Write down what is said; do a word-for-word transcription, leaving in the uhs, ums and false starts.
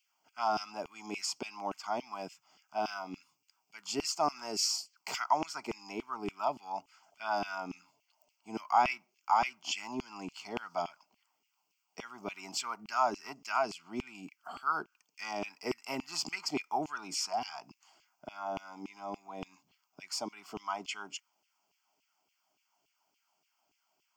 um, that we may spend more time with. Um, but just on this almost like a neighborly level, um, you know, I I genuinely care about everybody, and so it does it does really hurt, and it and it just makes me overly sad. Um, you know, when like somebody from my church